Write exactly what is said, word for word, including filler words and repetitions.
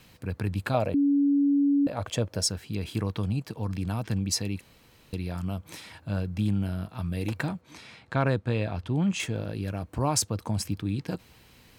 spre predicare, acceptă să fie hirotonit, ordinat în biserica din America, care pe atunci era proaspăt constituită,